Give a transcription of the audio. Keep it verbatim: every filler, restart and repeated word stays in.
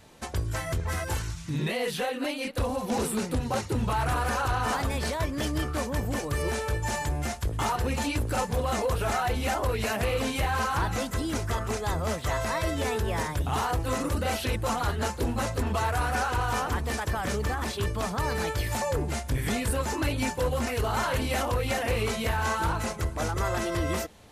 Не жаль мені того возу, тумба-тумба-рара. Не жаль мені того возу. Аби дівка була гожа, ай-я-ой-я-гей-я. Аби дівка була гожа, ай-яй-яй. А то руда ще й погана, тумба-тумба-рара. А то така руда ще й погана, тьфу. Візок мені поломила, ай-я-ой-я-гей-я. Поламала мені візок.